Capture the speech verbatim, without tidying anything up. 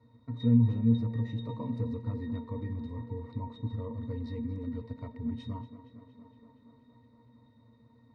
a któremu możemy już zaprosić to koncert z okazji Dnia Kobiet w Dworku w Moksku, który organizuje Gminna Biblioteka Publiczna.